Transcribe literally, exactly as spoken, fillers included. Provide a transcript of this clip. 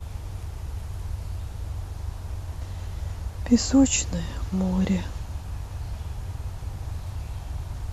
песочное море